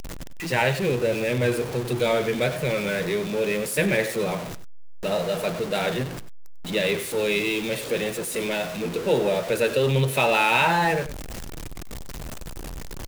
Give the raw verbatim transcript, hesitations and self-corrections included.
Já ajuda, né? Mas o Portugal é bem bacana. Eu morei um semestre lá da, da faculdade. E aí foi uma experiência assim ma- muito boa. Apesar de todo mundo falar, ah,